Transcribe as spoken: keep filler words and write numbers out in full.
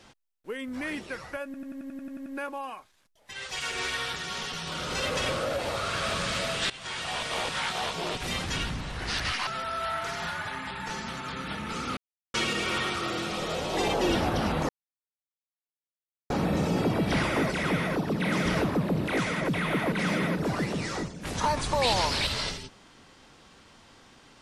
We need to fend them off! Transform!